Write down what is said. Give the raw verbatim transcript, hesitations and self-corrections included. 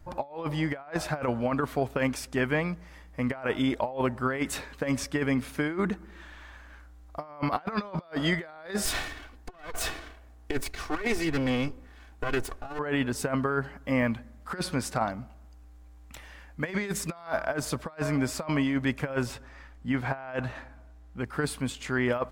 all of you guys had a wonderful Thanksgiving and got to eat all the great Thanksgiving food. Um, I don't know about you guys, but it's crazy to me that it's already December and Christmas time. Maybe it's not as surprising to some of you because you've had the Christmas tree up